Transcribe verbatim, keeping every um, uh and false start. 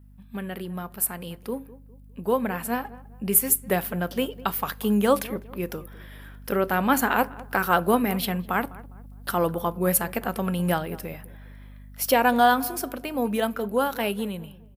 menerima pesan itu, gue merasa this is definitely a fucking guilt trip gitu. Terutama saat kakak gue mention part kalau bokap gue sakit atau meninggal gitu ya. Secara gak langsung seperti mau bilang ke gue kayak gini nih,